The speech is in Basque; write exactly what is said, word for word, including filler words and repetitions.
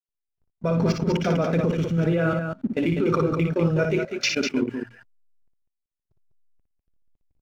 Banku sukurtsal bateko zuzendaria delitu ekonomikoengatik atxilotu dute.